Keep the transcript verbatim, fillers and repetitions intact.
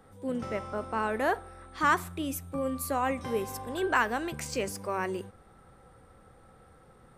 Spoon pepper powder, half tea spoon salt వేసుకుని బాగా mix చేసుకోవాలి.